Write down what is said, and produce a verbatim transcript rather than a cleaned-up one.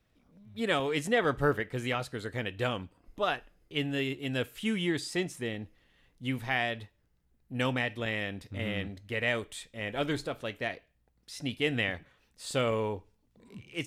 you know, it's never perfect because the Oscars are kind of dumb. But in the in the few years since then, you've had Nomadland mm-hmm. and Get Out and other stuff like that sneak in there. So it's